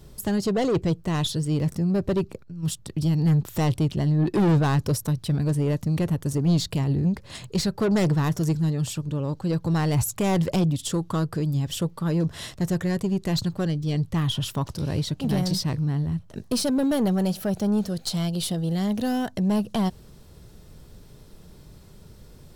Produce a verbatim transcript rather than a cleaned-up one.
Aztán, hogyha belép egy társ az életünkbe, pedig most ugye nem feltétlenül ő változtatja meg az életünket, hát azért mi is kellünk, és akkor megváltozik nagyon sok dolog, hogy akkor már lesz kedv, együtt sokkal könnyebb, sokkal jobb. Tehát a kreativitásnak van egy ilyen társas faktora is a kíváncsiság mellett. És ebben benne van egyfajta nyitottság is a világra, meg el